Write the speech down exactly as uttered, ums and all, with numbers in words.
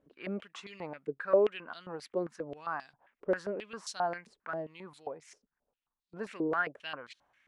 input tuning of the cold and unresponsive wire presently was silenced by a new voice, little like that of